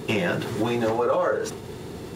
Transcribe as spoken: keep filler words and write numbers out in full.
And we know what R is.